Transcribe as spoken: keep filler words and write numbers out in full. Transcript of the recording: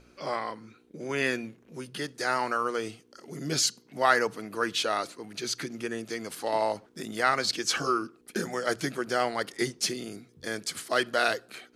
Um, when we get down early, we miss wide open great shots, but we just couldn't get anything to fall. Then Giannis gets hurt, and we're, I think we're down like eighteen. And to fight back